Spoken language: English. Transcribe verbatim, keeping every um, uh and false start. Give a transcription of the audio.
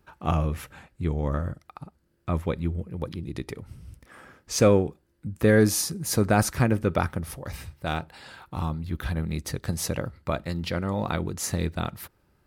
of your of what you what you need to do. So there's so that's kind of the back and forth that um, you kind of need to consider. But in general, I would say that